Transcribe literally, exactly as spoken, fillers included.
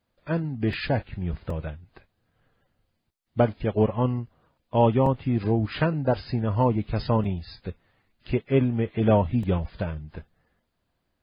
ان به شک می‌افتادند. بلکه قرآن آیاتی روشن در سینه‌های کسانی است که علم الهی یافتند